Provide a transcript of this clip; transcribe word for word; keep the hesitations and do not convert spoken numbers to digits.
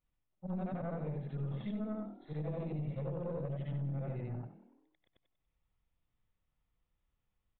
Una parte exclusiva será el iniciador de la acción de la vida.